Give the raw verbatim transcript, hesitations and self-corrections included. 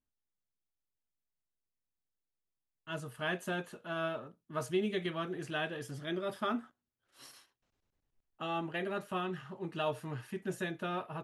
Also Freizeit, äh, was weniger geworden ist leider, ist das Rennradfahren. Ähm, Rennradfahren und Laufen. Fitnesscenter hat